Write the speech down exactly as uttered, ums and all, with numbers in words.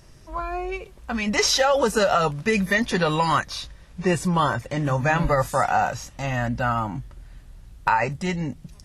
Right. I mean, this show was a, a big venture to launch this month in November yes. for us. And um, I didn't